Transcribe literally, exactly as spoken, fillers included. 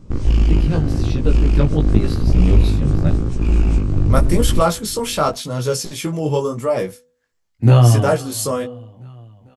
Tem que assistir, tem que ter um contexto, assim, em outros filmes, né? Mas tem os clássicos que são chatos, né? Já assistiu Mulholland Drive? Não. Cidade dos Sonhos.